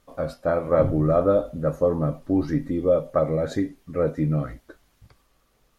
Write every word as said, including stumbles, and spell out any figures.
Està regulada de forma positiva per l'àcid retinoic.